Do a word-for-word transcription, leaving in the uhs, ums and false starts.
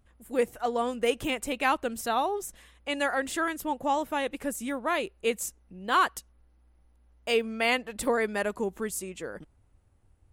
with a loan they can't take out themselves, and their insurance won't qualify it because you're right, it's not a mandatory medical procedure.